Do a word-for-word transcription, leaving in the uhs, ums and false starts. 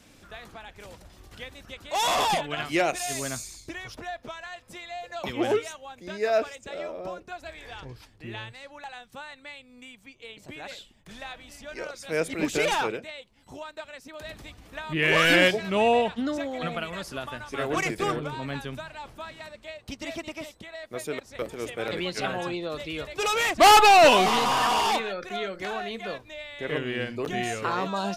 Para Crow. ¡Oh! ¡Qué buena! Yes. ¡Qué buena! Triple para el chileno. ¡Qué buena! Sigue aguantando yes, cuarenta y uno puntos de vida. Hostia. La nébula lanzada en main impide la visión de los Take. Jugando agresivo de Eltic. Bien. No. No. Uno para uno se la hace. Momentum. ¿Qué inteligente que es? No se lo, se lo espera. Qué bien se ha movido, tío. ¿Tú lo ves? ¡Vamos! ¡Qué bonito, tío! ¡Qué bonito! ¡Qué bien, tío!